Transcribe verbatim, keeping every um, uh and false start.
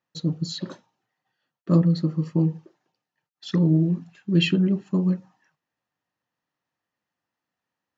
of a sick powders of a form. So we should look forward